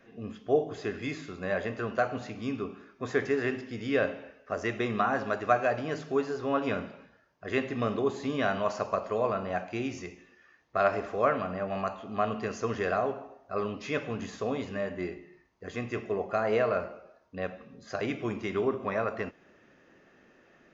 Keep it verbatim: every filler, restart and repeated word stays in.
uns poucos serviços, né? A gente não está conseguindo, com certeza a gente queria fazer bem mais, mas devagarinho as coisas vão alinhando. A gente mandou sim a nossa patrola, né, a Case, para a reforma, né, uma manutenção geral. Ela não tinha condições, né, de, de a gente colocar ela, né, sair para o interior com ela, tentar